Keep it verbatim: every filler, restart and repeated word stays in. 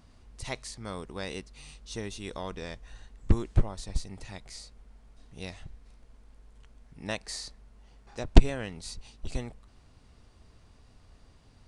text mode, where it shows you all the boot process in text. Yeah. Next, the appearance. You can